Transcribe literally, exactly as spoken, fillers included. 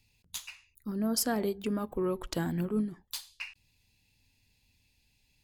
Onoosaala ejjuma ku lwokutaano luno?